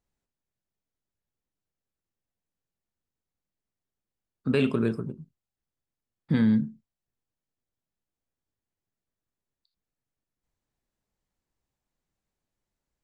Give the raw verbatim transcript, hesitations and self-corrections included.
बिल्कुल बिल्कुल बिल्कुल। हम्म।